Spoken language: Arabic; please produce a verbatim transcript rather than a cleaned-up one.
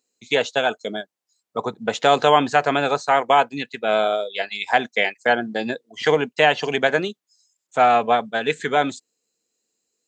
فيها اشتغل كمان. فكنت بشتغل طبعا من الساعه تمانية لغايه الساعه أربعة، الدنيا بتبقى يعني هلكه يعني فعلا، والشغل بتاعي شغل بدني، فبلف بقى